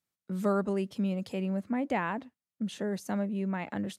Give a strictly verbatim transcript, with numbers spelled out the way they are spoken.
verbally communicating with my dad. I'm sure some of you might understand